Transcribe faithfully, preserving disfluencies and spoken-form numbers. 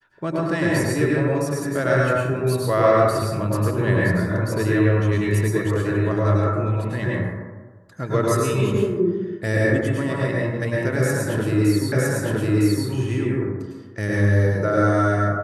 Quanto tempo? Seria bom você esperar, tipo, uns quatro, cinco anos pelo menos, né? Então seria um dinheiro que você gostaria de guardar por muito tempo. Agora, é o seguinte, é, o Bitcoin é, é interessante ali, interessante ali, surgiu é, da,